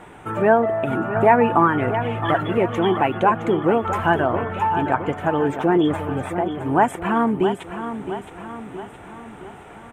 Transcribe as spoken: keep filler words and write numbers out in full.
Thrilled and very honored that we are joined by Doctor Will Tuttle, and Doctor Tuttle is joining us via Skype in West Palm Beach.